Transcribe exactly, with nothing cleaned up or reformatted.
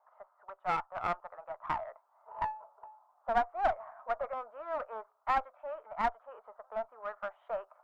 to switch off. Their arms are going to get tired. So that's it. What they're going to do is agitate, and agitate is just a fancy word for shake.